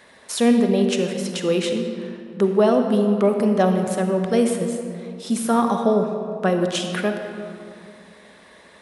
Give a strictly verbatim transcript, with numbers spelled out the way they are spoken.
Concerned the nature of his situation, the well being broken down in several places, he saw a hole by which he crept